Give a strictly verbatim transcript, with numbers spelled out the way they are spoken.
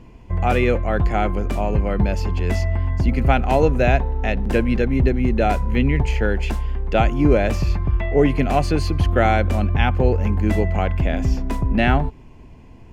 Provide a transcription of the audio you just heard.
audio archive with all of our messages. So you can find all of that at w w w dot vineyard church dot u s, or you can also subscribe on Apple and Google Podcasts. Now,